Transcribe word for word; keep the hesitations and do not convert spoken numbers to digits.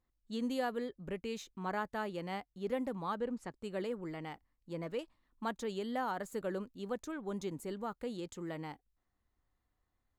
இந்தியாவில் பிரிட்டிஷ், மராத்தா என இரண்டு மாபெரும் சக்திகளே உள்ளன, எனவே மற்ற எல்லா அரசுகளும் இவற்றுள் ஒன்றின் செல்வாக்கை ஏற்றுள்ளன.